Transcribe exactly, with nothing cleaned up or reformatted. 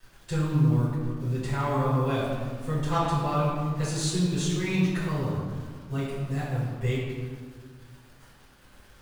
Stonework of the tower on the left, from top to bottom, has assumed a strange color, like that of baked